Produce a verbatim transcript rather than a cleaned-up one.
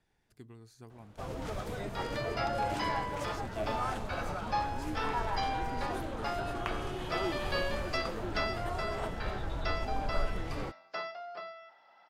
Taky byl zase zavolán.